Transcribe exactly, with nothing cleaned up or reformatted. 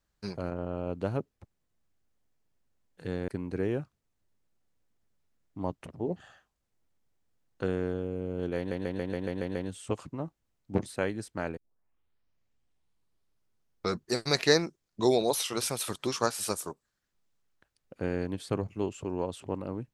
مم. آه دهب. آه، اسكندرية. مطروح. آه العين العين العين العين العين العين السخنة. بورسعيد، اسماعيلية. طيب ايه مكان جوه مصر لسه ما سافرتوش وعايز تسافره؟ آه نفسي اروح الاقصر واسوان قوي.